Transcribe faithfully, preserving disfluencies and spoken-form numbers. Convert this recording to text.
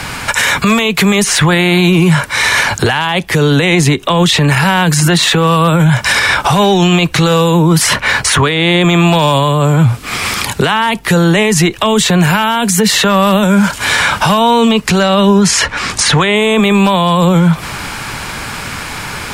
Make me sway like a lazy ocean hugs the shore. Hold me close, sway me more. Like a lazy ocean hugs the shore. Hold me close, sway me more.